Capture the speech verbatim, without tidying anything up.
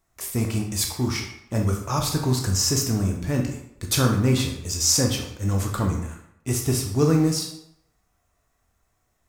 Thinking is crucial, and with obstacles consistently impending, determination is essential in overcoming them. It's this willingness